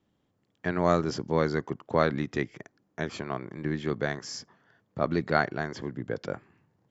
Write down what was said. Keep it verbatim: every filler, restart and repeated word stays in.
And while the supervisor could quietly take action on individual banks, public guidelines would be better.